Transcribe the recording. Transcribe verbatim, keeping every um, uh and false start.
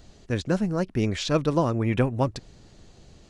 There's nothing like being shoved along when you don't want to.